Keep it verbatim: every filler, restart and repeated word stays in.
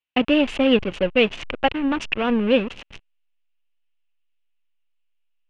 I dare say it is a risk, but I must run risks.